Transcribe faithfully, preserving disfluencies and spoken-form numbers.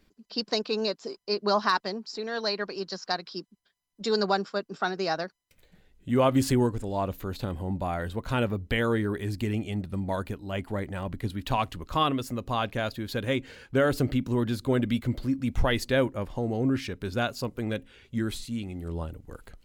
keep thinking it's it will happen sooner or later, but you just got to keep doing the one foot in front of the other. You obviously work with a lot of first-time home buyers. What kind of a barrier is getting into the market like right now? Because we've talked to economists in the podcast who have said, hey, there are some people who are just going to be completely priced out of home ownership. Is that something that you're seeing in your line of work?